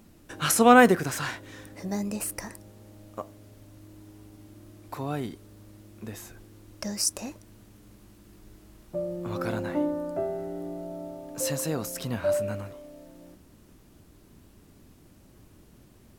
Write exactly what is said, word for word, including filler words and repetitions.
遊ばないでください。不満ですか？あ、怖いです。どうして？わからない。先生を好きなはずなのに。